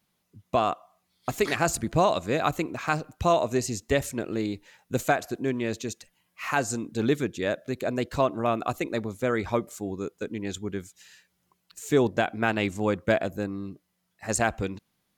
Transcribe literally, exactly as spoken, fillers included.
but I think that has to be part of it. I think the ha- part of this is definitely the fact that Nunez just hasn't delivered yet, and they can't rely on. I think they were very hopeful that, that Nunez would have filled that Mane void better than has happened.